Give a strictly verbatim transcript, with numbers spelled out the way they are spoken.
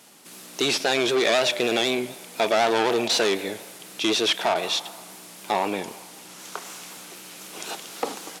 These things we ask in the name of our Lord and Savior, Jesus Christ. Amen.